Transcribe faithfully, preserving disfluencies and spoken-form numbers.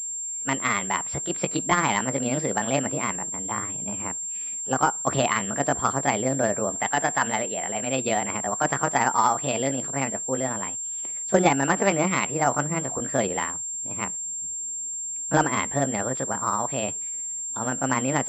มันอ่านแบบสกิปสกิปได้นะมันจะมีหนังสือบางเล่มที่อ่านแบบนั้นได้นะครับแล้วก็โอเคอ่านมันก็จะพอเข้าใจเรื่องโดยรวมแต่ก็จะจำรายละเอียดอะไรไม่ได้เยอะนะฮะแต่ว่าก็จะเข้าใจว่าอ๋อโอเคเรื่องนี้เขาพยายามจะพูดเรื่องอะไรส่วนใหญ่มันมักจะเป็นเนื้อหาที่เราค่อนข้างจะคุ้นเคยอยู่แล้วนะครับเรามาอ่านเพิ่มเนี่ยก็รู้สึกว่าอ๋อโอเคอ๋อมันประมาณนี้เรา